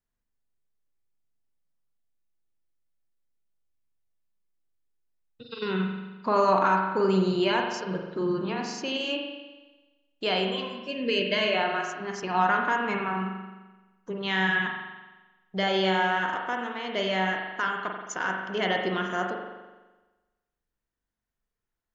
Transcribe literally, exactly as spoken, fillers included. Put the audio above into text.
Hmm, kalau aku lihat sebetulnya sih, ya ini mungkin beda ya, masing-masing orang kan memang punya daya apa namanya daya tangkap saat dihadapi masalah tuh